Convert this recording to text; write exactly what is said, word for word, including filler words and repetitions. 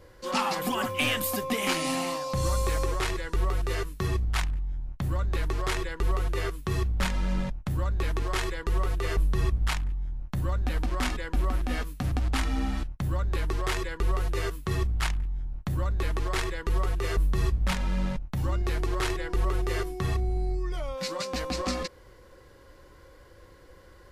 I run Amsterdam. Run them, run them, run them. Run them, run them, run them. Run them, run them, run them. Run them, run them, run them. Run them, run them, run them. Run them, run them, run them. Run them, run them, run them. Run them, run them.